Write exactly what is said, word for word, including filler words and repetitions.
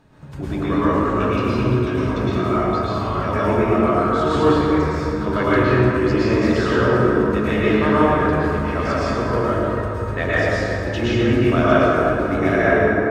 Next, the G M P